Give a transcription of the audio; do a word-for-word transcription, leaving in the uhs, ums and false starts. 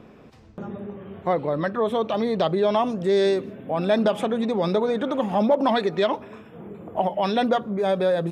হয়, গভৰ্ণমেণ্টৰ ওচৰত আমি দাবী জনাম যে অনলাইন ব্যৱস্থাটো যদি বন্ধ কৰি, এইটোতো সম্ভৱ নহয় কেতিয়াও। অনলাইন